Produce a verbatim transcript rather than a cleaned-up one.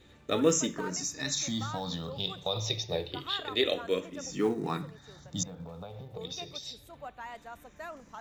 Number sequence is S three four zero eight one six nine H and date of birth is zero one December nineteen thirty-six.